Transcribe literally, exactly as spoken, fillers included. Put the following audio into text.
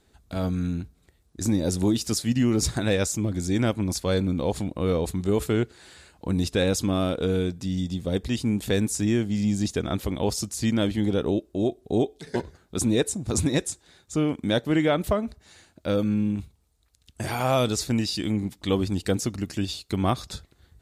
ähm, ist nicht, also wo ich das Video das allererste Mal gesehen habe, und das war ja nun auf dem, äh, auf dem Würfel, und ich da erstmal äh, die die weiblichen Fans sehe, wie die sich dann anfangen auszuziehen, habe ich mir gedacht, oh, oh, oh, oh, was denn jetzt? Was denn jetzt? So merkwürdiger Anfang. Ähm, ja, das finde ich, glaube ich, nicht ganz so glücklich gemacht.